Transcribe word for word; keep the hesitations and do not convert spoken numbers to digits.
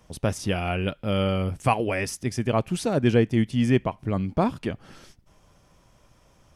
spatial, euh, Far West, et cetera. Tout ça a déjà été utilisé par plein de parcs.